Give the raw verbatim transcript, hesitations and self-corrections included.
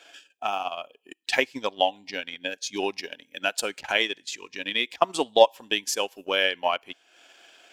uh, taking the long journey, and that's your journey, and that's okay that it's your journey. And it comes a lot from being self-aware, in my opinion.